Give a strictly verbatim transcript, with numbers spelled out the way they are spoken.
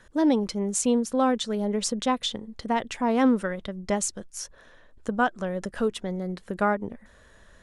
Leamington seems largely under subjection to that triumvirate of despots, the butler, the coachman, and the gardener.